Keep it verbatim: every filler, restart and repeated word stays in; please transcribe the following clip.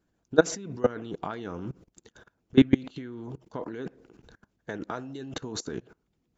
Nasi Briyani Ayam, B B Q cockle, and Onion Thosai.